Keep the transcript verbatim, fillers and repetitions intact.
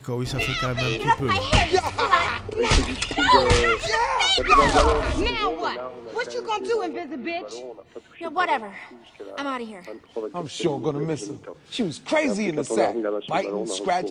Oui, ça fait quand même un petit peu. Now what? What you gonna do, invisible bitch? Yeah, whatever. I'm out of here. I'm sure gonna miss her. She was crazy in the sack, biting, scratching.